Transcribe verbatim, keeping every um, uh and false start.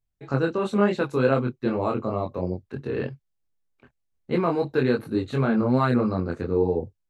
風通しのいいシャツを選ぶっていうのはあるかなと思ってて、今持ってるやつでいちまいノンアイロンなんだけど、